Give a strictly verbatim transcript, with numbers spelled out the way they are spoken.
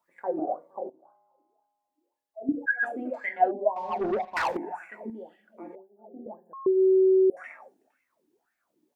害我害我。I think I know why you hide from me.